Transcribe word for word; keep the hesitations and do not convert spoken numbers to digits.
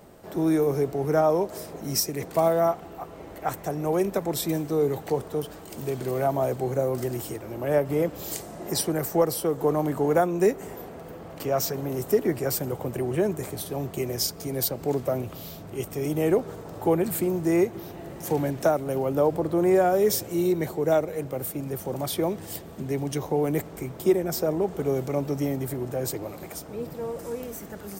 estudios de posgrado y se les paga hasta el noventa por ciento de los costos del programa de posgrado que eligieron. De manera que es un esfuerzo económico grande que hace el Ministerio y que hacen los contribuyentes, que son quienes, quienes aportan este dinero, con el fin de fomentar la igualdad de oportunidades y mejorar el perfil de formación de muchos jóvenes que quieren hacerlo, pero de pronto tienen dificultades económicas. Ministro, hoy se está procesando